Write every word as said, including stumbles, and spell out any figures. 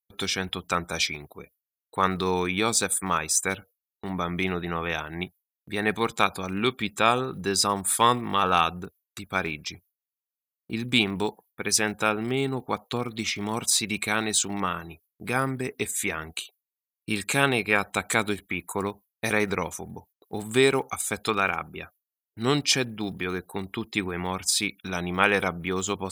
milleottocentottantacinque, quando Joseph Meister, un bambino di nove anni, viene portato all'Hôpital des Enfants Malades di Parigi. Il bimbo presenta almeno quattordici morsi di cane su mani, gambe e fianchi. Il cane che ha attaccato il piccolo era idrofobo, ovvero affetto da rabbia. Non c'è dubbio che con tutti quei morsi l'animale rabbioso possa